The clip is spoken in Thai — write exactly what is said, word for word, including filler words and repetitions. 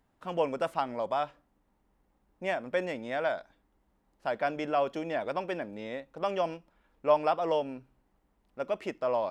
ข้างบนก็จะฟังเราปะเนี่ยมันเป็นอย่างนี้แหละสายการบินเราจูเนียร์ก็ต้องเป็นอย่างนี้ก็ต้องยอมรองรับอารมณ์แล้วก็ผิดตลอด